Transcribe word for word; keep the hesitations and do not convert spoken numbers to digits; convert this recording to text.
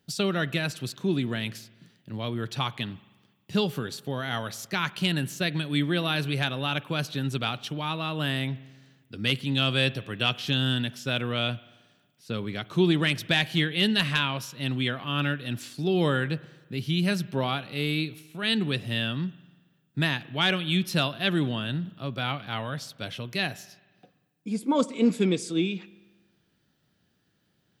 So our guest was Coolie Ranks, and while we were talking pilfers for our Ska Canon segment, we realized we had a lot of questions about Chua La Lang, the making of it, the production, et cetera. So we got Coolie Ranks back here in the house, and we are honored and floored that he has brought a friend with him. Matt, why don't you tell everyone about our special guest? He's most infamously